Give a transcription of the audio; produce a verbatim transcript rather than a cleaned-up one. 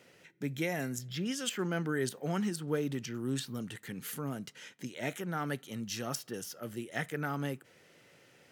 begins, Jesus, remember, is on his way to Jerusalem to confront the economic injustice of the economic